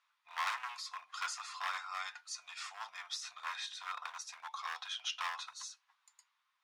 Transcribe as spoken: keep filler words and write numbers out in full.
Meinungs- und Pressefreiheit sind die vornehmsten Rechte eines demokratischen Staates.